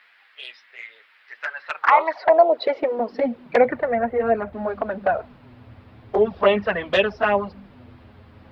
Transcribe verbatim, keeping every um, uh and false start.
este, que está en Star Plus. Ay, me suena muchísimo, sí. Creo que también ha sido de las muy comentadas. Un Friends a la inversa, un